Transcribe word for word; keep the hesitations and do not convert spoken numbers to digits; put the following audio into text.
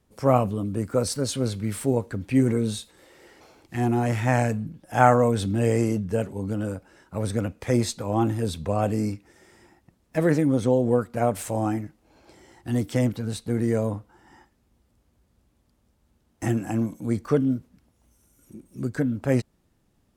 problem because this was before computers, and I had arrows made that were gonna, I was gonna paste on his body. Everything was all worked out fine. And he came to the studio, and and we couldn't we couldn't paste.